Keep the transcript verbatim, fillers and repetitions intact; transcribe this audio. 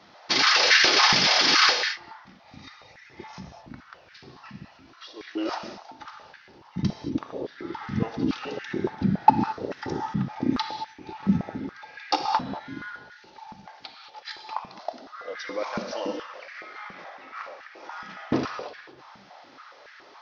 That's about that.